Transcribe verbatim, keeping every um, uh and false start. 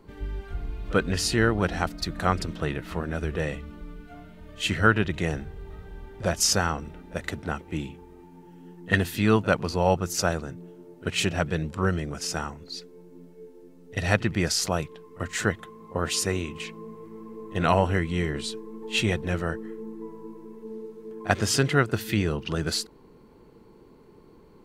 But Nasir would have to contemplate it for another day. She heard it again, that sound that could not be, in a field that was all but silent, but should have been brimming with sounds. It had to be a sleight, or trick, or a sage. In all her years, she had never... At the center of the field lay the